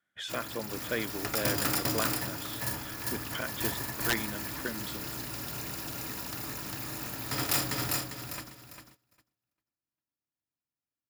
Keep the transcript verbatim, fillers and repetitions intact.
sat on the table there in the blackness, with patches of green and crimson.